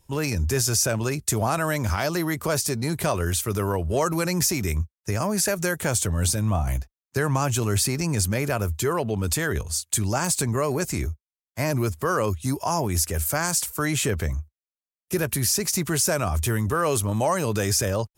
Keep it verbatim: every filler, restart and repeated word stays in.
and disassembly to honoring highly requested new colors for their award-winning seating, they always have their customers in mind. Their modular seating is made out of durable materials to last and grow with you. And with Burrow, you always get fast, free shipping. Get up to sixty percent off during Burrow's Memorial Day sale